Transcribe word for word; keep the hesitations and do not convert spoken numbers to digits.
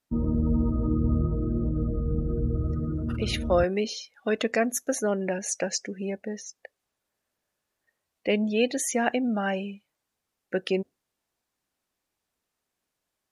Ich freue mich heute ganz besonders, dass du hier bist. Denn jedes Jahr im Mai beginnt